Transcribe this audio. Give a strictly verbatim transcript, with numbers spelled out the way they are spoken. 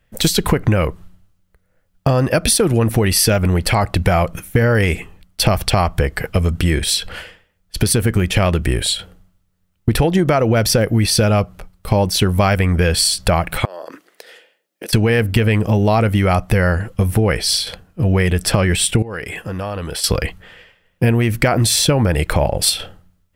Just a quick note. On episode one forty-seven, we talked about the very tough topic of abuse, specifically child abuse. We told you about a website we set up called surviving this dot com. It's a way of giving a lot of you out there a voice, a way to tell your story anonymously. And we've gotten so many calls.